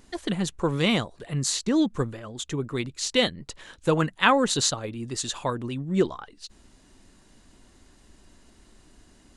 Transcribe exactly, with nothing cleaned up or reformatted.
method has prevailed and still prevails to a great extent, though in our society this is hardly realized.